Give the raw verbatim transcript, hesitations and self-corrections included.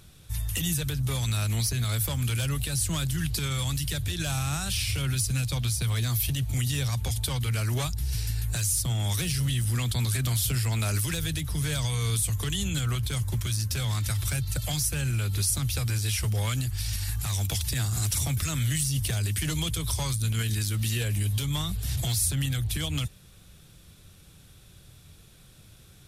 Elisabeth Borne a annoncé une réforme de l'allocation adulte handicapé, l'A A H. Le sénateur de Sévrien, Philippe Mouiller, rapporteur de la loi, s'en réjouit. Vous l'entendrez dans ce journal. Vous l'avez découvert euh, sur Colline. L'auteur, compositeur, interprète Ansel de Saint-Pierre-des-Échaubrognes a remporté un, un tremplin musical. Et puis le motocross de Noailles-les-Aubiers a lieu demain en semi-nocturne.